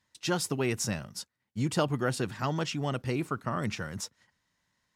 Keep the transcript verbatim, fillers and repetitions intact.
Just the way it sounds. You tell Progressive how much you want to pay for car insurance,